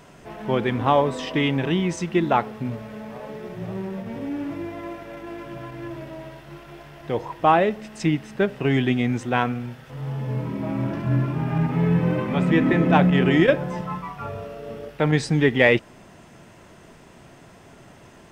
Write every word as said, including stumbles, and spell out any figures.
Vor dem Haus stehen riesige Latten. Doch bald zieht der Frühling ins Land. Was wird denn da gerührt? Da müssen wir gleich